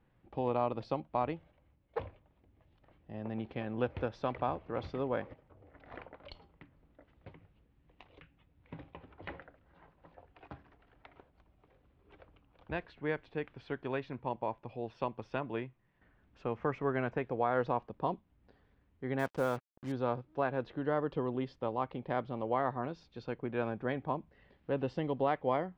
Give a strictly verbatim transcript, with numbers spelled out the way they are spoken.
pull it out of the sump body, and then you can lift the sump out the rest of the way. Next, we have to take the circulation pump off the whole sump assembly. So first we're going to take the wires off the pump. You're going to have to use a flathead screwdriver to release the locking tabs on the wire harness, just like we did on the drain pump. We had the single black wire.